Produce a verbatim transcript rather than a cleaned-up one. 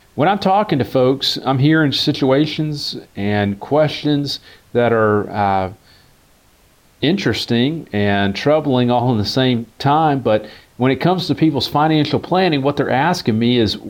When I'm talking to folks, I'm hearing situations and questions that are uh, interesting and troubling all in the same time. But when it comes to people's financial planning, what they're asking me is,